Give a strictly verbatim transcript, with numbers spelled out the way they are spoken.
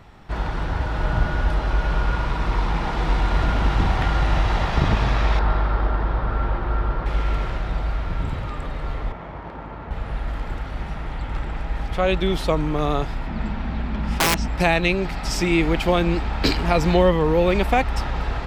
Try to do some uh, fast panning to see which one has more of a rolling effect.